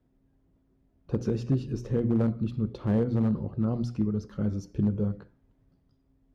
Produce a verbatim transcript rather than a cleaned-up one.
Tatsächlich ist Helgoland nicht nur Teil, sondern auch Namensgeber des Kreises Pinneberg.